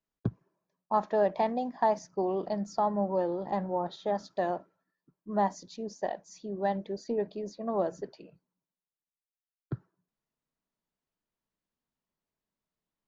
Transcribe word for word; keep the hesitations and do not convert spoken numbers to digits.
After attending high school in Somerville and Worcester, Massachusetts, he went to Syracuse University.